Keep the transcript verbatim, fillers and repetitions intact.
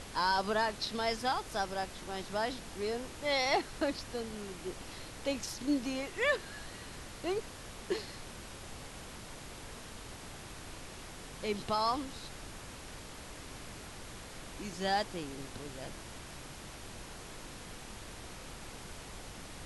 Há buracos mais altos, há buracos mais baixos. É, questão de medir. Tem que se medir. Em palmos. Exato, exato.